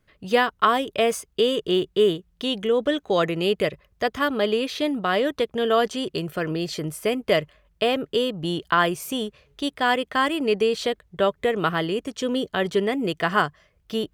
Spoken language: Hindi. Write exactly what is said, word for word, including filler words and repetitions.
या आई एस ए ए ए की ग्लोबल कोऑर्डिनेटर तथा Malaysian biotechnology information centre M A B I सी की कार्यकारी निदेशक डॉक्टर महालेतचुमी अर्जुनन ने कहा कि